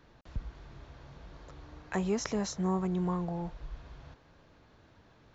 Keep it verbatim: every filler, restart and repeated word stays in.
а если я снова не могу